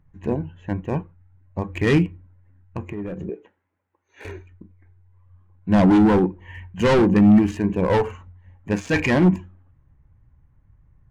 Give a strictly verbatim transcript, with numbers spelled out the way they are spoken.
Center, center. Okay, okay, that's good. Now we will draw the new center of the second